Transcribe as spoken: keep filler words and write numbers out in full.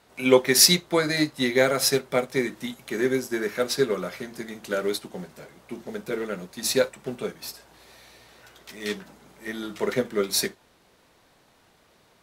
Lo que sí puede llegar a ser parte de ti y que debes de dejárselo a la gente bien claro es tu comentario. Tu comentario a la noticia, tu punto de vista. Eh, el, por ejemplo, el sector